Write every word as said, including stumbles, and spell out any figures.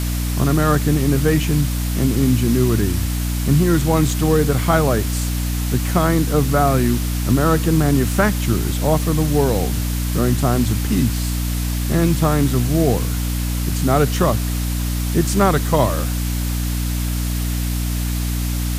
on American innovation and ingenuity. And here's one story that highlights the kind of value American manufacturers offer the world during times of peace and times of war. It's not a truck. It's not a car.